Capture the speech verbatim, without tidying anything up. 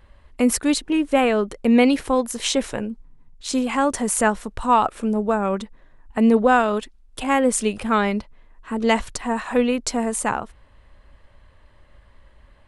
Inscrutably veiled in many folds of chiffon, she held herself apart from the world, and the world, carelessly kind, had left her wholly to herself.